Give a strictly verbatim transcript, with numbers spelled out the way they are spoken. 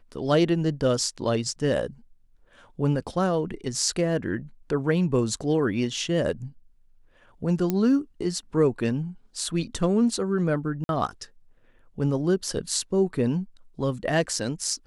the light in the dust lies dead. When the cloud is scattered, the rainbow's glory is shed. When the lute is broken, sweet tones are remembered not. When the lips have spoken, loved accents